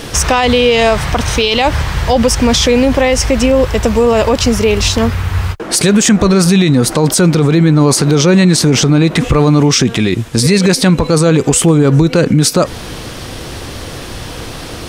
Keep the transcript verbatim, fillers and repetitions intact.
Искали в портфелях, обыск машины происходил, это было очень зрелищно. Следующим подразделением стал Центр временного содержания несовершеннолетних правонарушителей. Здесь гостям показали условия быта, места